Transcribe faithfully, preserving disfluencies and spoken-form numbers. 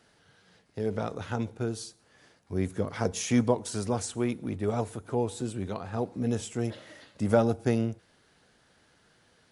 Hear about the hampers. We've got had shoeboxes last week. We do alpha courses. We've got a help ministry developing.